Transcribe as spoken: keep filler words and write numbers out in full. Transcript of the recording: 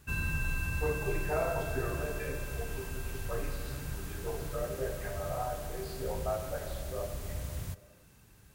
Fue publicada posteriormente en muchos países, incluyendo Australia, Canadá, Grecia, Holanda y Sudáfrica.